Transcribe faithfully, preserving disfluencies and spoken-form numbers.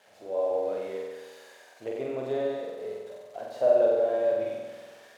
हुआ होगा ये, लेकिन मुझे अच्छा लग रहा है अभी।